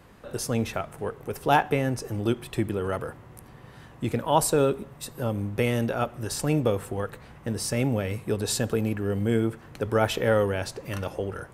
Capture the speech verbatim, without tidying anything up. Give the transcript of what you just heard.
the slingshot fork with flat bands and looped tubular rubber. You can also um, band up the sling bow fork in the same way. You'll just simply need to remove the brush arrow rest and the holder.